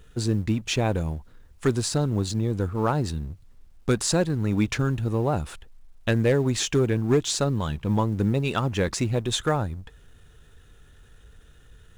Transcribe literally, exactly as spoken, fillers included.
was in deep shadow, for the sun was near the horizon. But suddenly we turned to the left, and there we stood in rich sunlight among the many objects he had described.